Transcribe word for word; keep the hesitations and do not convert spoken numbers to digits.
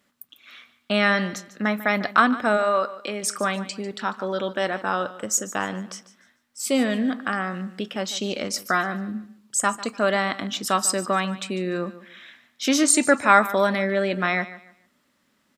And my friend Anpo is going to talk a little bit about this event soon um, because she is from South Dakota, and she's also going to, she's just super powerful, and I really admire